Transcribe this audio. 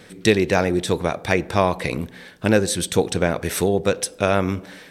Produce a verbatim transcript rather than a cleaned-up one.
Dilly-dally, we talk about paid parking. I know this was talked about before, but um,